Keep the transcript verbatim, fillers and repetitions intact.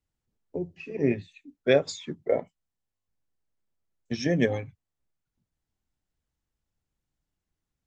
Ok, super, super. Génial.